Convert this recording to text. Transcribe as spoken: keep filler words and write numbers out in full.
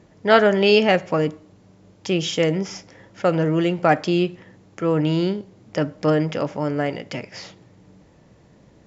Not only have politicians from the ruling party borne the brunt of online attacks